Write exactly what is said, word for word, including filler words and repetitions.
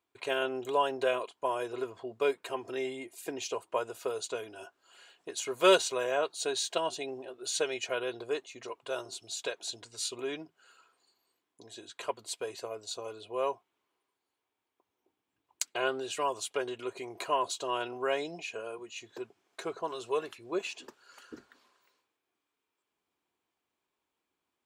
can lined out by the Liverpool Boat Company, finished off by the first owner. It's reverse layout, so starting at the semi-trad end of it, you drop down some steps into the saloon. There's cupboard space either side as well. And this rather splendid looking cast iron range, uh, which you could cook on as well if you wished.